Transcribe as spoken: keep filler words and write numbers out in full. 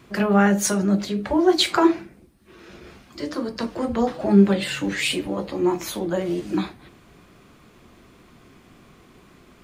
Открывается внутри полочка. Это вот такой балкон большущий. Вот он отсюда видно.